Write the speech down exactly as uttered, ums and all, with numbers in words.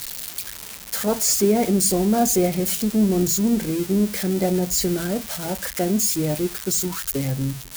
Trotz der im Sommer sehr heftigen Monsunregen kann der Nationalpark ganzjährig besucht werden.